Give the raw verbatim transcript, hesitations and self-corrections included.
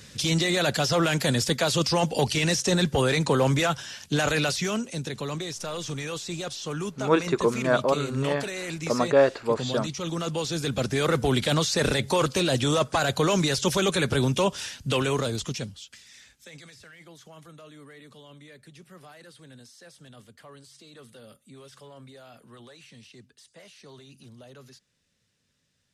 Quien llegue a la Casa Blanca, en este caso Trump, o quien esté en el poder en Colombia, la relación entre Colombia y Estados Unidos sigue absolutamente firme. Que no cree, él dice, que, como han dicho algunas voces del Partido Republicano, se recorte la ayuda para Colombia. Esto fue lo que le preguntó W Radio. Escuchemos. Thank you, Mister Nichols. Juan from W Radio Colombia. Could you provide us with an assessment of the current state of the U S Colombia relationship, especially in light of this?